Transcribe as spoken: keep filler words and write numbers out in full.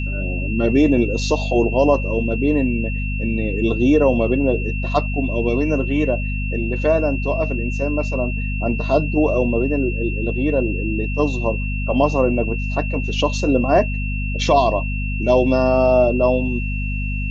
ما بين الصح والغلط، او ما بين ان ان الغيره وما بين التحكم، او ما بين الغيره اللي فعلا توقف الانسان مثلا عند حده، او ما بين ال- ال- الغيره اللي تظهر كمظهر انك بتتحكم في الشخص اللي معاك. شعره. لو ما لو